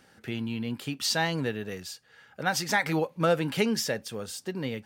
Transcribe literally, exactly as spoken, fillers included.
The European Union keeps saying that it is. And that's exactly what Mervyn King said to us, didn't he?